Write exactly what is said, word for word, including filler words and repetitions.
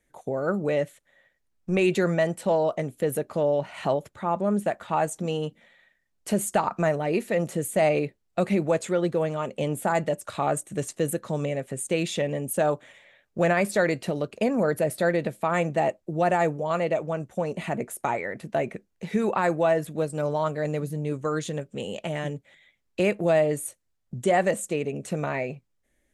core with major mental and physical health problems that caused me to stop my life and to say, okay, what's really going on inside that's caused this physical manifestation? And so when I started to look inwards, I started to find that what I wanted at one point had expired. Like who I was was no longer, and there was a new version of me. And it was devastating to my